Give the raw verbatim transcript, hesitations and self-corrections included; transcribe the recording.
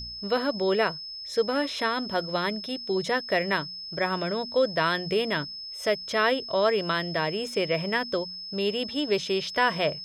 वह बोला, सुबह शाम भगवान की पूजा करना, ब्राह्मणों को दान देना, सच्चाई और ईमानदारी से रहना तो, मेरी भी विशेषता है